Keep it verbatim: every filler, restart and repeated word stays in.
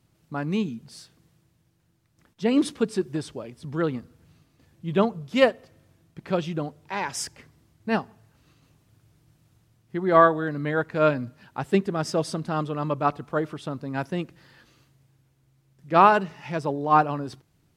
my needs. James puts it this way. It's brilliant. You don't get because you don't ask. Now, here we are, we're in America, and I think to myself sometimes when I'm about to pray for something, I think God has a lot on His